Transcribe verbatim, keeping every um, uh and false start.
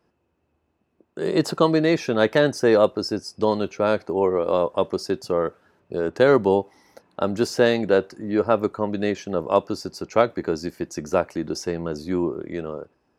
It's a combination. I can't say opposites don't attract or uh, opposites are uh, terrible. I'm just saying that you have a combination of opposites attract, because if it's exactly the same as you, you know,